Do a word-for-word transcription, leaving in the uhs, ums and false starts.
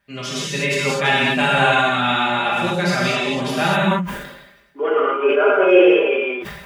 No sé si tenéis localizada la foca, ¿sabéis cómo está? Bueno, en realidad... Eh...